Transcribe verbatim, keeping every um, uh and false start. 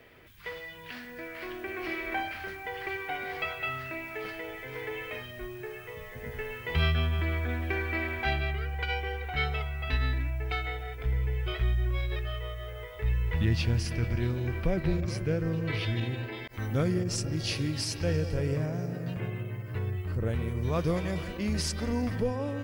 Я часто брел по бездорожью, но если чистая тая хранил в ладонях искру Бога.